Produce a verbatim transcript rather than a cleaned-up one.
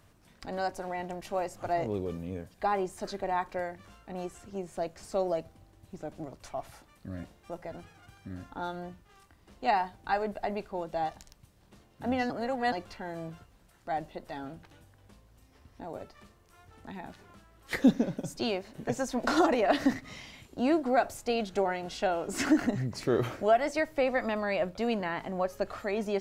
I know that's a random choice, but I probably I, wouldn't either. God, he's such a good actor, and he's he's like so like he's like real tough. Right. Looking. Right. Um, yeah, I would. I'd be cool with that. Nice. I mean, I don't really like turn Brad Pitt down. I would. I have. Steve, this is from Claudia. You grew up stage dooring shows. It's true. What is your favorite memory of doing that, and what's the craziest